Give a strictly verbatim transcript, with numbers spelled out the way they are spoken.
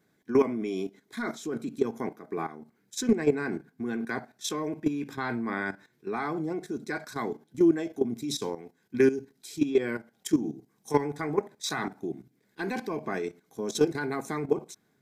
รวมมีภาคส่วนที่เกี่ยวข้องกับลาวซึ่งในนั้นเหมือนกับสองปีผ่านมาลาวยังถูกจัดเข้าอยู่ในกลุ่มที่สองหรือ Tier สองของทั้งหมดสามกลุ่มอันดับต่อไปขอเชิญท่านรับฟังบท